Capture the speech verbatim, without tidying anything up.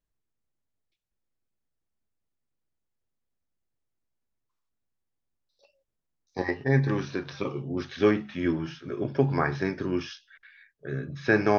É, entre os, dezo- os dezoito e os, um pouco mais, entre os eh, dezanove